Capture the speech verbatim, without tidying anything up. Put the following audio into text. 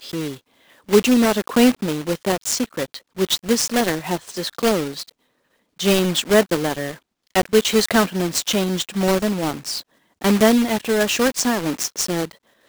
he, would you not acquaint me with that secret which this letter hath disclosed? James read the letter, at which his countenance changed more than once, and then, after a short silence, said,